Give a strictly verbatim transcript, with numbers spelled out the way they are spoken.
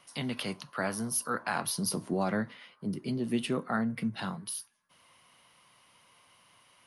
indicate the presence or absence of water in the individual iron compounds.